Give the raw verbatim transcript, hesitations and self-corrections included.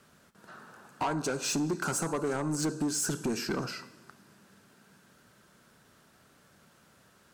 Ancak şimdi kasabada yalnızca bir Sırp yaşıyor.